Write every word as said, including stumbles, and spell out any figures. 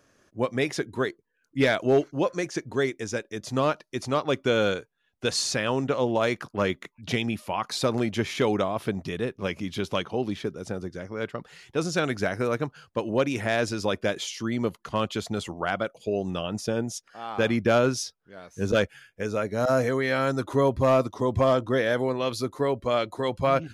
What makes it great? Yeah, well, what makes it great is that it's not it's not like the the sound alike, like Jamie Foxx suddenly just showed off and did it. Like he's just like, holy shit, that sounds exactly like Trump. It doesn't sound exactly like him, but what he has is like that stream of consciousness rabbit hole nonsense ah, that he does. Yes. It's like, it's like, ah, oh, here we are in the Crow Pod, the Crow Pod, great. Everyone loves the Crow Pod, Crow Pod.